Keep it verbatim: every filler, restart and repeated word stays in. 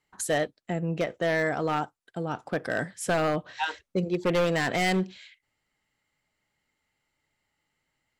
it and get there a lot, a lot quicker. So yeah. Thank you for doing that. And